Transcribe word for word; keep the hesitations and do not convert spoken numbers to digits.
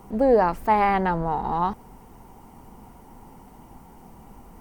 เบื่อแฟนอะหมอ